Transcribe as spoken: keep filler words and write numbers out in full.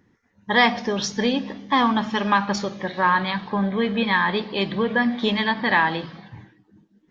Rector Street è una fermata sotterranea con due binari e due banchine laterali.